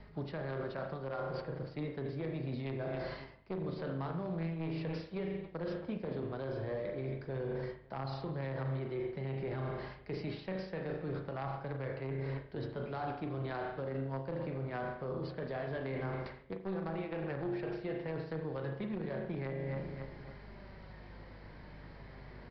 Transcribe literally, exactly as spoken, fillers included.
पूछा है, और मैं चाहता हूँ ज़रा आप इसका तफसीली तज्ज़िया भी कीजिएगा कि मुसलमानों में ये शख्सियत परस्ती का जो मरज़ है, एक तासुब है। हम ये देखते हैं कि हम किसी शख्स से अगर कोई इख्तलाफ कर बैठे तो इस्तदलाल की बुनियाद पर, इल्म अक़ल की बुनियाद पर उसका जायज़ा लेना, या कोई हमारी अगर महबूब शख्सियत है उससे कोई गलती भी हो जाती है